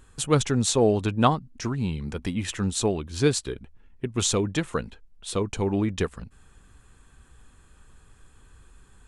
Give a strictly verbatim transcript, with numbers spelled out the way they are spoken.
This Western soul did not dream that the Eastern soul existed. It was so different, so totally different.